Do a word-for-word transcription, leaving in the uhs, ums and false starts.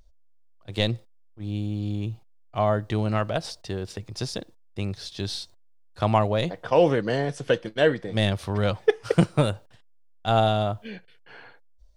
again, we are doing our best to stay consistent. Things just come our way. That COVID, man, it's affecting everything. Man, for real. uh,